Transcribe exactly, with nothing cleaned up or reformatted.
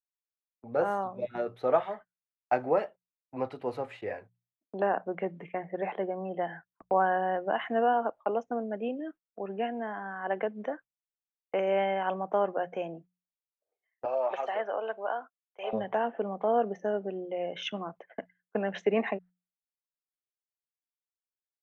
بس آه. فبصراحة أجواء ما تتوصفش يعني. لأ بجد كانت الرحلة جميلة، وبقى إحنا بقى خلّصنا من المدينة ورجعنا على جدة آآ على المطار بقى تاني. آه بس حصل. عايزة أقول لك بقى تعبنا آه. تعب في المطار بسبب ال الشُنط كنا مشتريين حاج